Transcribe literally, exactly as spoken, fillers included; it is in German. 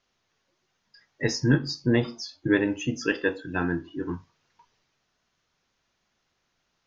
Es nützt nichts, über den Schiedsrichter zu lamentieren.